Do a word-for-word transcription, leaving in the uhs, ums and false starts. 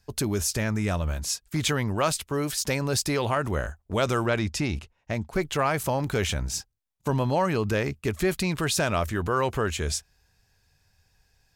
to withstand the elements, featuring rust-proof stainless steel hardware, weather-ready teak, and quick-dry foam cushions. For Memorial Day, get fifteen percent off your Burrow purchase